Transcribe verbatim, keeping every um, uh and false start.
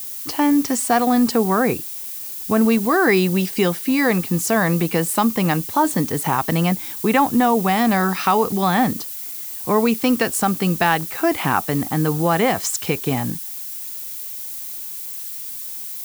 tend to settle into worry. When we worry, we feel fear and concern because something unpleasant is happening and we don't know when or how it will end. Or we think that something bad could happen and the what-ifs kick in.